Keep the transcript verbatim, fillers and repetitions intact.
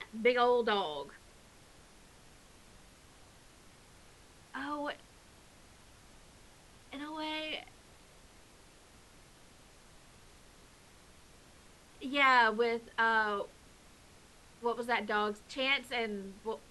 big old dog. Oh, in a way, yeah, with, uh, what was that dog's Chance and, what,